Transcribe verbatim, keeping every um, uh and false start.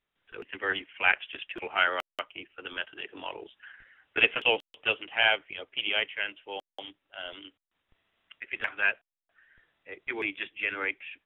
So it's a very flat, just two hierarchy for the metadata models. But if a source doesn't have, you know, P D I transform, um, if it does that, it, it will just generate